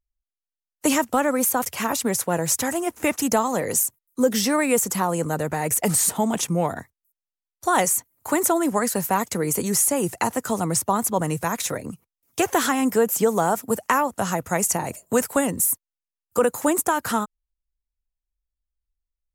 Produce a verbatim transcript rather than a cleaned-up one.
They have buttery soft cashmere sweaters starting at fifty dollars, luxurious Italian leather bags, and so much more. Plus, Quince only works with factories that use safe, ethical, and responsible manufacturing. Get the high-end goods you'll love without the high price tag with Quince. Go to quince dot com.